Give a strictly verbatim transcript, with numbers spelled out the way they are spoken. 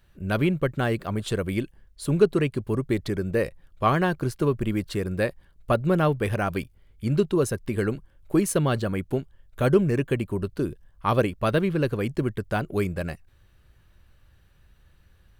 நவீன் பட்நாயக் அமைச்சரவையில் சுங்கத்துறைக்கு பொறுப்பேற்றிருந்த பானா கிறிஸ்தவ பிரிவைச் சேர்ந்த பத்மநாவ் பெஹராவை இந்துத்துவ சக்திகளும் குய் சமாஜ் அமைப்பும் கடும் நெருக்கடி கொடுத்து அவரை பதவி விலக வைத்துவிட்டுத்தான் ஓய்ந்தன.